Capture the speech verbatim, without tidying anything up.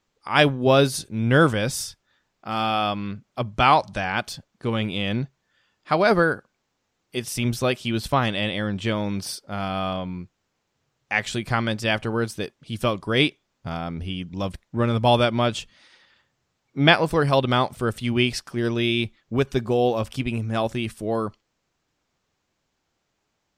I was nervous um, about that going in. However, it seems like he was fine. And Aaron Jones um, actually commented afterwards that he felt great. Um, he loved running the ball that much. Matt LaFleur held him out for a few weeks, clearly with the goal of keeping him healthy for